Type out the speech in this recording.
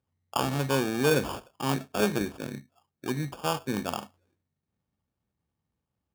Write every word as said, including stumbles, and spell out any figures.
I have a list on everything. What are you talking about?